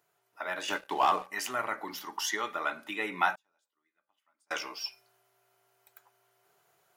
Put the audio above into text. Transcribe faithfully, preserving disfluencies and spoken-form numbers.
La Verge actual és la reconstrucció de l'antiga imatge destruïda pels francesos.